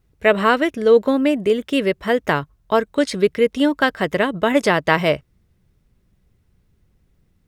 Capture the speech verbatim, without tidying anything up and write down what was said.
प्रभावित लोगों में दिल की विफलता और कुछ विकृतियों का खतरा बढ़ जाता है।